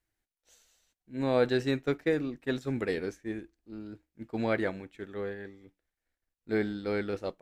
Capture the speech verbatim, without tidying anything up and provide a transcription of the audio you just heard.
No, yo siento que el, que el sombrero es que mm, incomodaría mucho lo del, lo del- lo de los zapatos.